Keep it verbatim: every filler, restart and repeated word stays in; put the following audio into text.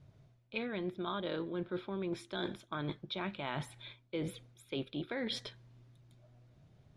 Aaron's motto when performing stunts on "Jackass" is "Safety first!